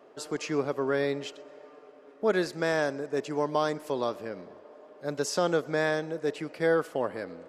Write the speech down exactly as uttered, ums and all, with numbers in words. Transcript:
which you have arranged. What is man that you are mindful of him, and the Son of Man that you care for him?